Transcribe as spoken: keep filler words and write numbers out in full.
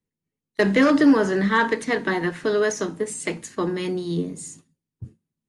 The building was inhabited by the followers of this sect for many years.